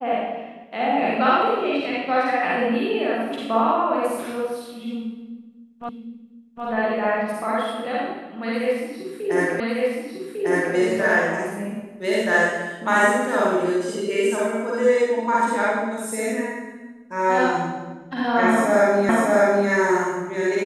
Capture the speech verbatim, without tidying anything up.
É, é igual tem gente, né, que gosta de academia, futebol, esses outros tipos de modalidade de esporte, tudo é um exercício físico, um exercício É físico que a gente faz, verdade, né? verdade. Mas então, eu te liguei só para poder compartilhar com você, né, a, Aham, essa minha, essa minha, minha